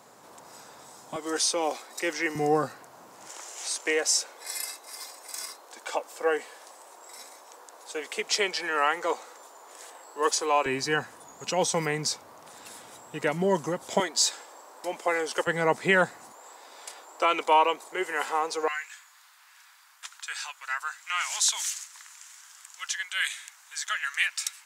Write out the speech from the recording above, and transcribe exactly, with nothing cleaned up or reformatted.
However, so it gives you more space to cut through. So if you keep changing your angle, it works a lot easier, which also means you get more grip points. At one point I was gripping it up here, down the bottom, moving your hands around to help whatever. Now also, what you can do is you've got your mate.